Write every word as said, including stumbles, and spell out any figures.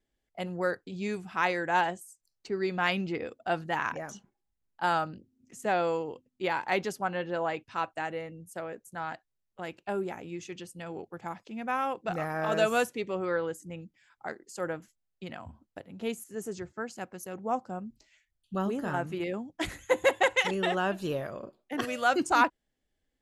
and we're, you've hired us to remind you of that. Yeah. Um, so yeah, I just wanted to like pop that in. So it's not like, oh yeah, you should just know what we're talking about. But yes. although most people who are listening are sort of, you know, but in case this is your first episode, welcome. Welcome. We love you. We love you. And we love talking